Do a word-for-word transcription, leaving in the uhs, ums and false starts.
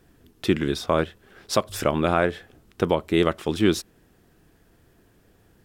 tydeligvis har sagt fra om det her tilbake i hvert fall tjue